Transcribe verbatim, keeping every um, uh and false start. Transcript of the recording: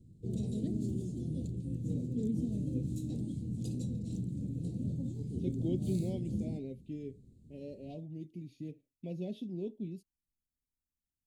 Você com outro nome, tá, né? Porque é, é algo meio clichê. Mas eu acho louco isso.